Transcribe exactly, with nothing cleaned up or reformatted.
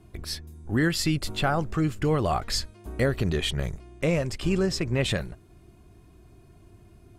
rear seat child-proof door locks, air conditioning, and keyless ignition.